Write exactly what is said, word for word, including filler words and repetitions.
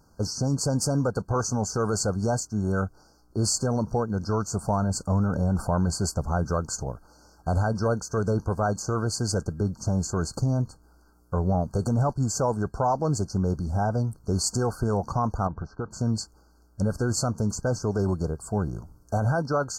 has changed since then, but the personal service of yesteryear is still important to George Sofanis, owner and pharmacist of High Drugstore. At High Drugstore, they provide services that the big chain stores can't or won't. They can help you solve your problems that you may be having. They still fill compound prescriptions, and if there's something special, they will get it for you. At High Drugstore,